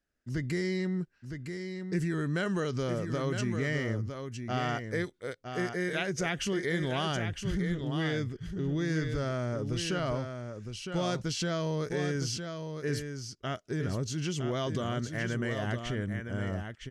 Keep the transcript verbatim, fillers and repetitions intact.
The game, the game. If you remember the, you the remember O G game, the, the O G game, uh, it, uh, it, it, it's actually it, in line. It's actually in line with with uh, the with, show. Uh, the show, but the show but is the show is uh, you is, know it's just well uh, done you know, it's anime well action, anime uh, action.